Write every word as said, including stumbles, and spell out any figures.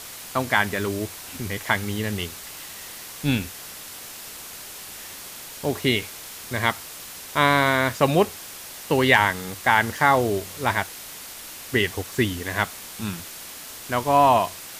ต้องการจะรู้ในครั้งนี้นั่นเองอืมโอเคนะครับอ่าสมมุติตัวอย่างการเข้ารหัสเบสหกสิบสี่นะครับอืมแล้วก็